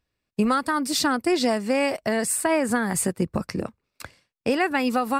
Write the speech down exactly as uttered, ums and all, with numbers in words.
Il m'a entendu chanter, j'avais euh, seize ans à cette époque-là. Et là, ben, il va voir